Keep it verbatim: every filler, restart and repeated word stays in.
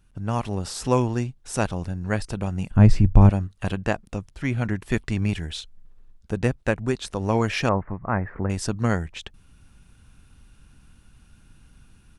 The Nautilus slowly settled and rested on the icy bottom at a depth of three hundred fifty meters, the depth at which the lower shelf of ice lay submerged.